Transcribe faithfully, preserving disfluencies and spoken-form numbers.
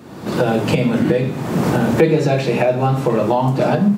uh, came with Big. Uh, Big has actually had one for a long time.